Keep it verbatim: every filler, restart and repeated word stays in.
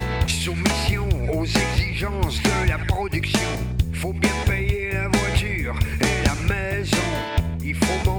Soumission aux exigences de la production. Faut bien payer la voiture et la maison. Il faut